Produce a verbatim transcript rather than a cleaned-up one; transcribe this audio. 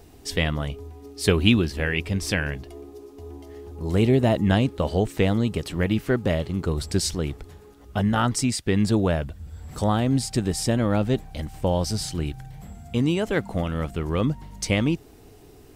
his family, so he was very concerned. Later that night, the whole family gets ready for bed and goes to sleep. Anansi spins a web, climbs to the center of it, and falls asleep. In the other corner of the room, Tammy